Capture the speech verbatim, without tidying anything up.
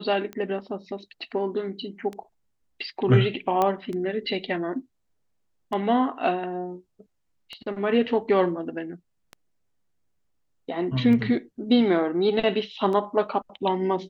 özellikle biraz hassas bir tip olduğum için çok psikolojik ağır filmleri çekemem. Ama eee, işte Maria çok yormadı beni. Yani Anladım. çünkü bilmiyorum, yine bir sanatla kaplanması